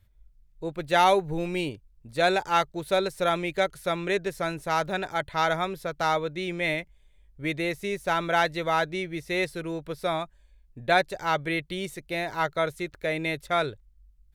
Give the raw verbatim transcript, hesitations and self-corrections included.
उपजाउ भूमि, जल आ कुशल श्रमिकक समृद्ध संसाधन अठारहम शताब्दीमे विदेशी साम्राज्यवादी विशेष रूपसँ डच आ ब्रिटिशकेँ आकर्षित कयने छल।